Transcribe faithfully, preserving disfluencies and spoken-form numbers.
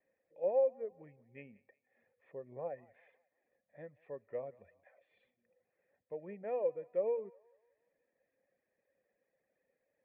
all that we need for life and for godliness. But we know that those